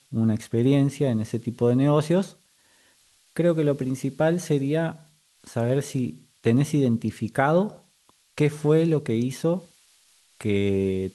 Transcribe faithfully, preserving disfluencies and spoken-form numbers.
una experiencia en ese tipo de negocios, creo que lo principal sería saber si tenés identificado qué fue lo que hizo que